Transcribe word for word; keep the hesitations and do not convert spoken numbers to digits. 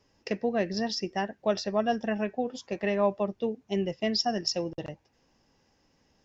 que puga exercitar qualsevol altre recurs que crega oportú en defensa del seu dret.